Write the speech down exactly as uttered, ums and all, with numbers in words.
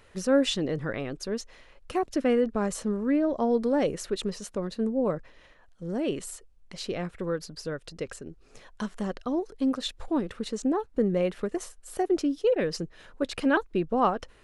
exertion in her answers, captivated by some real old lace which Missus Thornton wore. Lace, as she afterwards observed to Dixon, of that old English point which has not been made for this seventy years, and which cannot be bought.